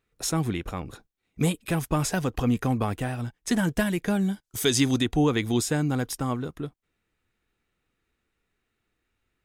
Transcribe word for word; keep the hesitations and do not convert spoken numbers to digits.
sans vous les prendre. Mais quand vous pensez à votre premier compte bancaire, tu sais, dans le temps à l'école, là, vous faisiez vos dépôts avec vos scènes dans la petite enveloppe. Là.